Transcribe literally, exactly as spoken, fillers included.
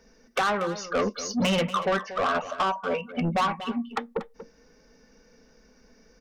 Gyroscopes made of quartz glass operate in vacuum.